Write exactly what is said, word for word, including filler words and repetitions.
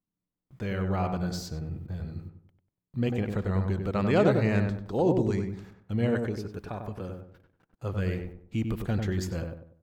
they're robbing us and, and making it for their own good. But on the other hand, globally, America's at the top of a of a heap of countries that